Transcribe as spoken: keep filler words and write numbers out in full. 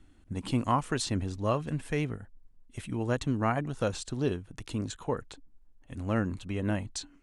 And the king offers him his love and favor if you will let him ride with us to live at the king's court and learn to be a knight.